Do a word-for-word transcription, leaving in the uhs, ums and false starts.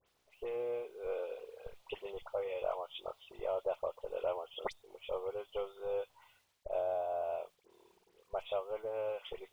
که کلینیک‌های روانشناسی یا دفاتر روانشناسی مشاوره جزء مشاغل خیلی